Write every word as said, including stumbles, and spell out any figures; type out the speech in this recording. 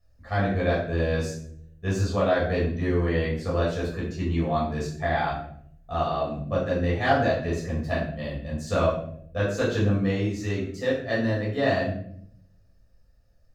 kind of good at this. This is what I've been doing, so let's just continue on this path. Um, but then they have that discontentment. And so that's such an amazing tip. And then again,